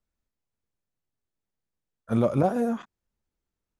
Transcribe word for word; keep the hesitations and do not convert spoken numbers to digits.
لا لا يا أحمد.